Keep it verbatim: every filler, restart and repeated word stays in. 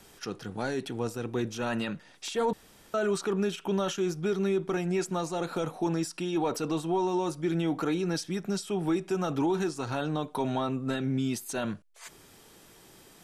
що тривають в Азербайджані. Ще одну медаль у скарбничку нашої збірної приніс Назар Хархун із Києва. Це дозволило збірній України з фітнесу вийти на друге загальнокомандне місце.